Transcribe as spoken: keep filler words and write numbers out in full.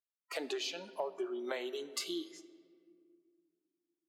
condition of the remaining teeth.